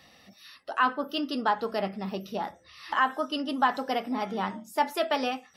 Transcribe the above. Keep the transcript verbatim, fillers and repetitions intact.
तो आपको किन किन बातों का रखना है ख्याल, आपको किन किन बातों का रखना है ध्यान। सबसे पहले